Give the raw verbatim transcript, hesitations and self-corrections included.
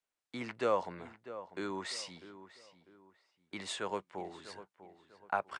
Ils dorment, eux aussi. Ils se reposent. Après